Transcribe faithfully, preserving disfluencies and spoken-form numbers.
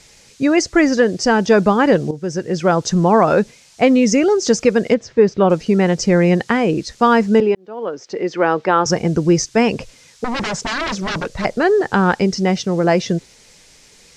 U S President uh, Joe Biden will visit Israel tomorrow, and New Zealand's just given its first lot of humanitarian aid, five million dollars to Israel, Gaza and the West Bank. Well, with us now is Robert Patman, uh, International Relations.